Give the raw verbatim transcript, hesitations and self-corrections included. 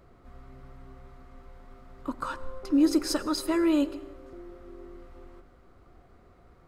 Oh Gott, the music's so atmospheric.